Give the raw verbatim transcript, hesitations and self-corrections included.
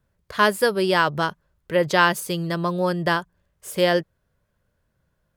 ꯊꯥꯖꯕ ꯌꯥꯕ ꯄ꯭ꯔꯖꯥꯁꯤꯡꯅ ꯃꯉꯣꯟꯗ ꯁꯦꯜ